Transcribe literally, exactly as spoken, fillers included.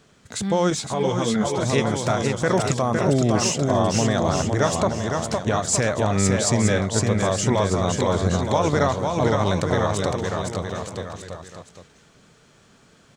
pois, aluehallinnosta siirrytään, perustetaan uusi monialainen virasto, ja se on sinne sulautetaan toisenaan Valvira, aluehallintovirasto.